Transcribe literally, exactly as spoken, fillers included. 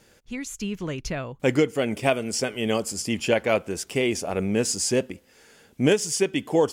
Here's Steve Leto. My good friend Kevin sent me a note. Said, Steve, check out this case out of Mississippi. Mississippi courts